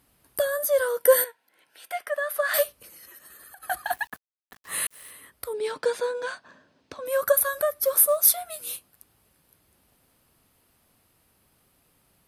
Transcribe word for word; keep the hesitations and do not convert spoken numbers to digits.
炭治郎くん、見てください。富岡さんが、富岡さんが女装趣味に。